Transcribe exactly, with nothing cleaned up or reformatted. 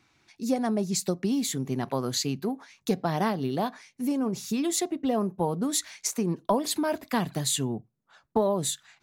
για να μεγιστοποιήσουν την απόδοσή του και παράλληλα δίνουν χίλιους επιπλέον πόντους στην All Smart κάρτα σου. Πώς?